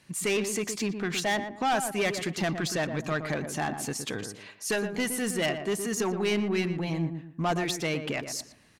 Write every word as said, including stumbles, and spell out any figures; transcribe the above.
Save sixty percent plus the extra ten percent with our code Sad Sisters. So this is it. This is a win-win-win Mother's Day gifts.